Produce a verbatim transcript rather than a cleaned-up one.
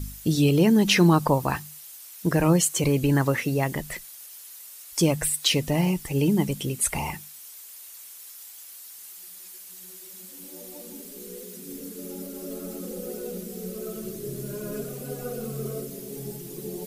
Елена Чумакова. «Гроздь рябиновых ягод». Текст читает Лина Ветлицкая.